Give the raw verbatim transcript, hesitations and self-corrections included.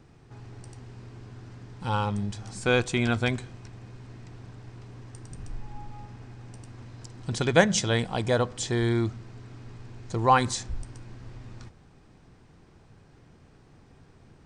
and thirteen, I think, until eventually I get up to the right